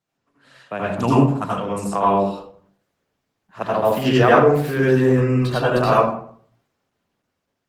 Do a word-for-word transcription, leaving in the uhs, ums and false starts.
Bei Gnome hat uns auch, hat auch viel Werbung für den Talent Hub